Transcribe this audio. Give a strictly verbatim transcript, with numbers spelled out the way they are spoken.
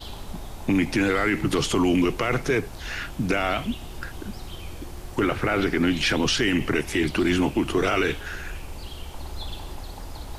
un itinerario piuttosto lungo e parte da quella frase che noi diciamo sempre, che il turismo culturale